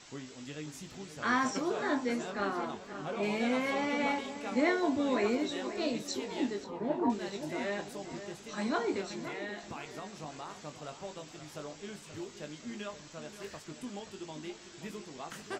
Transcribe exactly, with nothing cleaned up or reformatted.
あ、そうなんですか。へえ。でももう永住権いちねんで取れるんですね。早いですね。